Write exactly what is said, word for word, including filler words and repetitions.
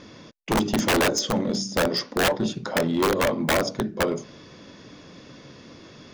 Durch die Verletzung ist seine sportliche Karriere im Basketball